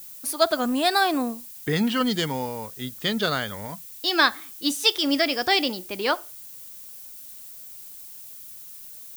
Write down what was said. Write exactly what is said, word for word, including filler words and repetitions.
姿が見えないの。便所にでも行ってんじゃないの？今、一色緑がトイレに行ってるよ。